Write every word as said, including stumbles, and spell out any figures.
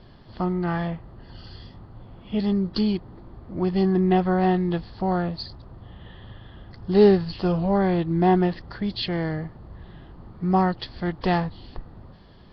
fungi, hidden deep within the never-end of forest, lives the horrid mammoth creature marked for death.